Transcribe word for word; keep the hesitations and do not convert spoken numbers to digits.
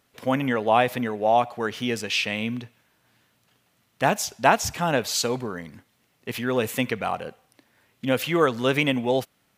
point in your life and your walk where he is ashamed, that's that's kind of sobering if you really think about it. You know, if you are living in willful